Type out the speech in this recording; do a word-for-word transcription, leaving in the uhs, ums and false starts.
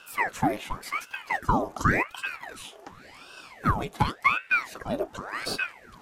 Filtration systems are called clean channels, and we take that as a little progression